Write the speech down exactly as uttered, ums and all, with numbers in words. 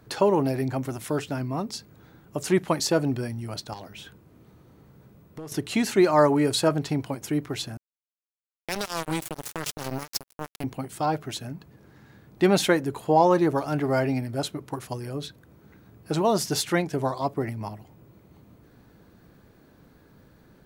Total net income for the first nine months of three point seven billion U S dollars. Both the Q three R O E of seventeen point three percent and the R O E for the first nine months of fourteen point five percent demonstrate the quality of our underwriting and investment portfolios, as well as the strength of our operating model.